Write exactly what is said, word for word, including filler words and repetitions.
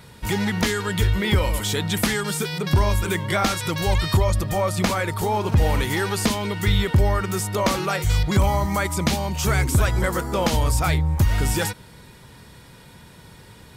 Give me beer and get me off. Shed your fear and sip the broth of the gods that walk across the bars you might have crawled upon. To hear a song and be a part of the starlight. We harm mics and bomb tracks like marathons. Hype, cause yes